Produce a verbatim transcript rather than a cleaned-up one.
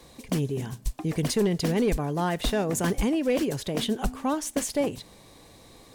Media. You can tune into any of our live shows on any radio station across the state.